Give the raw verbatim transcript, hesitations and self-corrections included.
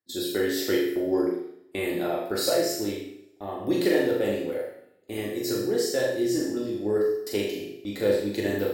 It's just very straightforward and uh, precisely, um, we could end up anywhere. And it's a risk that isn't really worth taking because we could end up